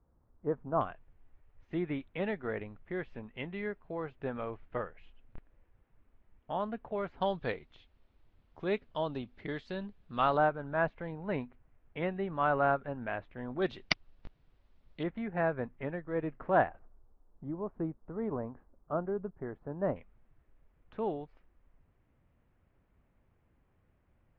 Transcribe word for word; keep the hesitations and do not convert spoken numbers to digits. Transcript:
If not, see the Integrating Pearson into Your Course demo first. On the course homepage, click on the Pearson MyLab and Mastering link in the MyLab and Mastering widget. If you have an integrated class, you will see three links under the Pearson name: Tools,